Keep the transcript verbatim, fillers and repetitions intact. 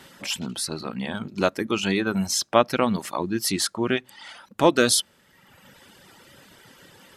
w rocznym sezonie, dlatego że jeden z patronów audycji Skóry podesłał